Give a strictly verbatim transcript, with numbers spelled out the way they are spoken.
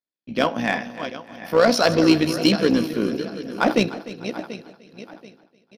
Don't have. For us, I believe it's deeper than food. I think